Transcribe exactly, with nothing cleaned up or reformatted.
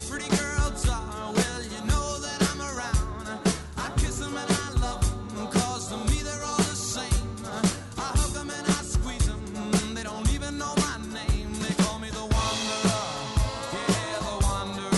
Pretty girls are, well, you know that I'm around. I kiss them and I love them, cause to me they're all the same. I hug them and I squeeze them, they don't even know my name. They call me the wanderer, yeah, the wanderer.